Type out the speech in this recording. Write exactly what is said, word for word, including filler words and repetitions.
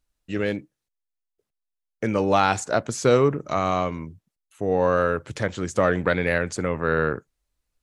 argument in the last episode um, for potentially starting Brendan Aronson over